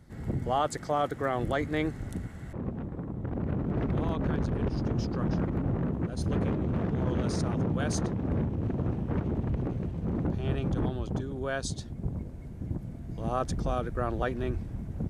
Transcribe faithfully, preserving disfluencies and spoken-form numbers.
Lots of cloud-to-ground lightning. All kinds of interesting structure. That's looking more or less southwest. Panning to almost due west. Lots of cloud-to-ground lightning.